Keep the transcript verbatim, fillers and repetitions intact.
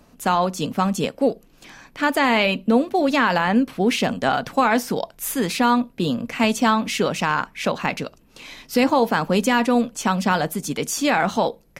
遭警方解雇。他在农布亚兰普省的托儿所刺伤并开枪射杀受害者，随后返回家中枪杀了自己的妻儿后